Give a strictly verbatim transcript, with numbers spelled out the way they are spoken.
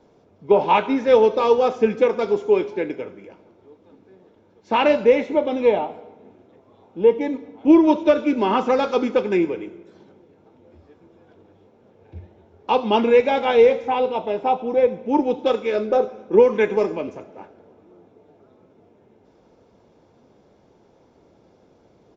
गुवाहाटी से होता हुआ सिलचर तक उसको एक्सटेंड कर दिया, सारे देश में बन गया, लेकिन पूर्व उत्तर की महासड़क अभी तक नहीं बनी। अब मनरेगा का एक साल का पैसा पूरे पूर्व उत्तर के अंदर रोड नेटवर्क बन सकता है।